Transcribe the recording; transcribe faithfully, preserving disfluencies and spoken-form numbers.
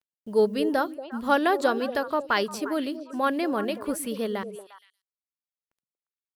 ଗୋବିନ୍ଦ ଭଲ ଜମିତକ ପାଇଛି ବୋଲି ମନେ ମନେ ଖୁସି ହେଲା ।